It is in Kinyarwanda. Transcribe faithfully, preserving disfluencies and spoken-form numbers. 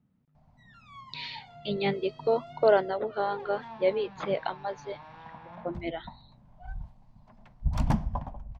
inyandiko koranabuhanga yabitse amaze gukomera